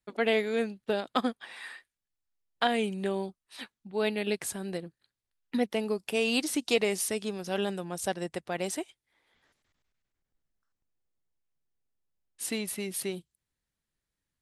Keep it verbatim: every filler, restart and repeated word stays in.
Pregunta. Ay, no. Bueno, Alexander, me tengo que ir. Si quieres, seguimos hablando más tarde, ¿te parece? Sí, sí, sí.